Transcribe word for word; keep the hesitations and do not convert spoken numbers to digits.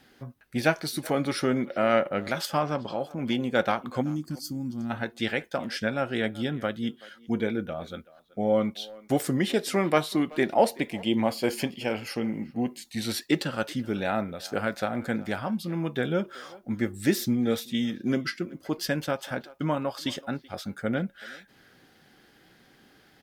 Wie sagtest du vorhin so schön, äh, Glasfaser brauchen weniger Datenkommunikation, sondern halt direkter und schneller reagieren, weil die Modelle da sind. Und wo für mich jetzt schon, was du den Ausblick gegeben hast, das finde ich ja schon gut, dieses iterative Lernen, dass wir halt sagen können, wir haben so eine Modelle und wir wissen, dass die in einem bestimmten Prozentsatz halt immer noch sich anpassen können.